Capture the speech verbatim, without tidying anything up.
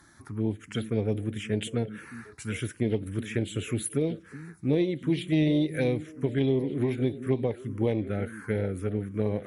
To były wczesne lata dwutysięczne, przede wszystkim rok dwa tysiące szósty. No i później po wielu różnych próbach i błędach, zarówno